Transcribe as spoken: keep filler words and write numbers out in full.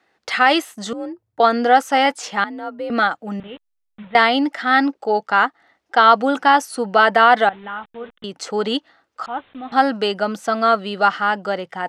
अट्ठाइस जुन पन्ध्र सय छयानब्बेमा उनले जाइन खान कोका, काबुलका सुब्बादार र लाहोरकी छोरी खसमहल बेगमसँग विवाह गरेका थिए।